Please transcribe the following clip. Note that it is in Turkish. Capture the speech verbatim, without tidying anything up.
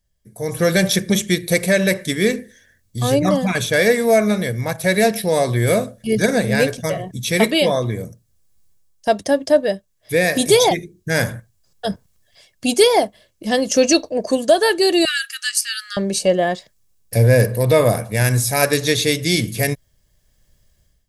Kontrolden çıkmış bir tekerlek gibi rampa Aynen. aşağıya yuvarlanıyor. Materyal çoğalıyor, değil mi? Yani kon- Kesinlikle. içerik Tabii. çoğalıyor. Tabii tabii tabii. Ve Bir de içi, he, bir de hani çocuk okulda da görüyor arkadaşlarından bir şeyler. evet, o da var. Yani sadece şey değil,